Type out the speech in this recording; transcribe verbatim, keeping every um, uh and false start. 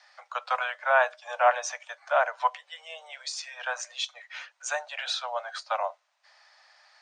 которую играет генеральный секретарь в объединении усилий различных заинтересованных сторон.